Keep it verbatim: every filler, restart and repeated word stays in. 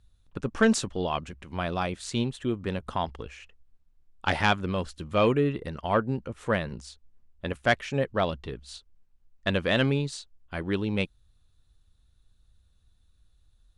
but the principal object of my life seems to have been accomplished. I have the most devoted and ardent of friends and affectionate relatives, and of enemies I really make